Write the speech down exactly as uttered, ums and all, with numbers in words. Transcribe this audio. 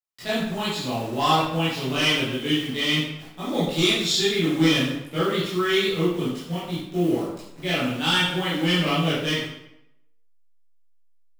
Ten points is a lot of points to lay in a division game. I'm going Kansas City to win, thirty-three, Oakland twenty-four. I got them a nine-point win, but I'm going to take